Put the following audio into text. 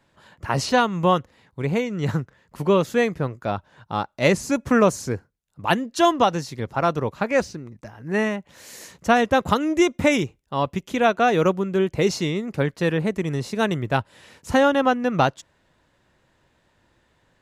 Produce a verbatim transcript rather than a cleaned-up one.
다시 한번 우리 혜인 양 국어 수행평가 아, S 플러스 만점 받으시길 바라도록 하겠습니다. 네. 자, 일단 광디페이 어, 비키라가 여러분들 대신 결제를 해드리는 시간입니다. 사연에 맞는 맞춤